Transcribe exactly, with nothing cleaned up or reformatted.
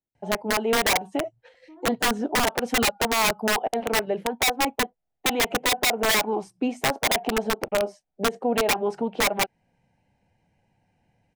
o sea, como a liberarse. Entonces una persona tomaba como el rol del fantasma y te, tenía que tratar de darnos pistas para que nosotros descubriéramos con qué arma